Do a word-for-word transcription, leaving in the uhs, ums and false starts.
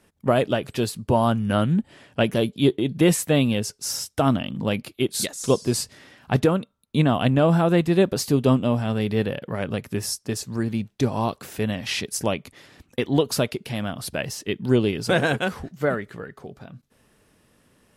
right? Like just bar none. Like, like it, it, this thing is stunning. Like it's yes. got this. I don't, you know, I know how they did it, but still don't know how they did it, right? Like this, this really dark finish. It's like it looks like it came out of space. It really is a, a cool, very, very cool pen.